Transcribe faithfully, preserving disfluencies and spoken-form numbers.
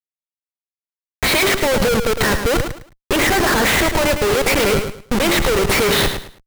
শেষ পর্যন্ত ঠাকুর ঈষৎ হাস্য করে বলেছিলেন, বেশ করেছিস।